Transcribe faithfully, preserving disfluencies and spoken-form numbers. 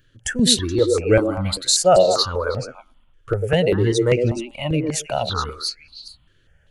Tuesday of the Reverend Mister Suggs, however, prevented his making any discoveries.